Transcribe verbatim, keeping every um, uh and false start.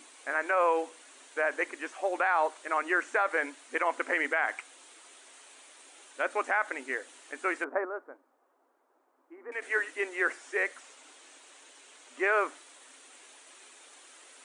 and I know that they could just hold out, and on year seven, they don't have to pay me back. That's what's happening here. And so he says, hey, listen, even if you're in year six, give